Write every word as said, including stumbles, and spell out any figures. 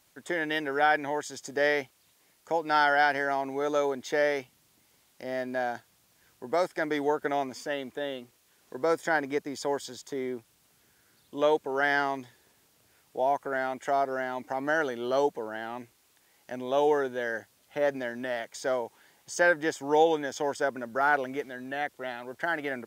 for tuning in to Riding Horses Today. Colt and I are out here on Willow and Che, and uh, we're both going to be working on the same thing. We're both trying to get these horses to lope around, walk around, trot around, primarily lope around, and lower their head and their neck. So instead of just rolling this horse up in the bridle and getting their neck round, we're trying to get them to